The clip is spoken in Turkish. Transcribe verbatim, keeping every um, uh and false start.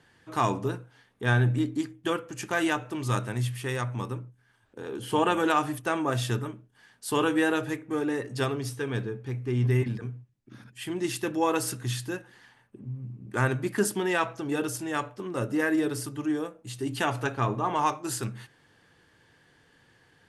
kaldı. Yani il- ilk dört buçuk ay yattım zaten. Hiçbir şey yapmadım. Ee, sonra böyle hafiften başladım. Sonra bir ara pek böyle canım istemedi. Pek de iyi değildim. Şimdi işte bu ara sıkıştı. Yani bir kısmını yaptım, yarısını yaptım da diğer yarısı duruyor. İşte iki hafta kaldı ama haklısın.